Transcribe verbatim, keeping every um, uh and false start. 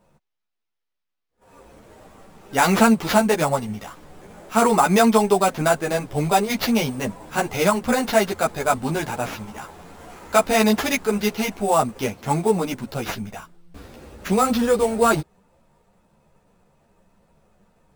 양산 부산대병원입니다. 하루 만 명 정도가 드나드는 본관 일 층에 있는 한 대형 프랜차이즈 카페가 문을 닫았습니다. 카페에는 출입금지 테이프와 함께 경고문이 붙어 있습니다. 중앙진료동과